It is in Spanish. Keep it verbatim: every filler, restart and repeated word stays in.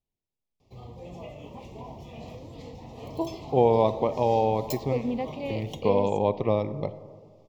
¿O, a cua- o aquí son Pues mira en que México o a es, otro lugar?